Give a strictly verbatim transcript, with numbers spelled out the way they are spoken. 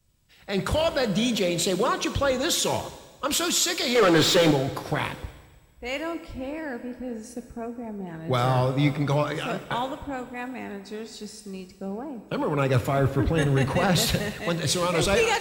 and call that D J and say, why don't you play this song? I'm so sick of hearing the same old crap. They don't care because it's a program manager. Well, you can go... So I, all the program managers just need to go away. I remember when I got fired for playing a request. when Serrano's...